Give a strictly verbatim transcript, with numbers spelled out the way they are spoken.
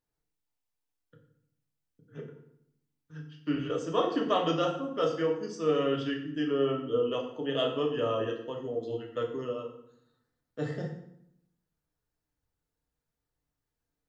Je te jure. C'est marrant que tu me parles de Daft Punk parce qu'en plus, euh, j'ai écouté le, le- leur premier album il y a, il y a trois jours en faisant du placo là.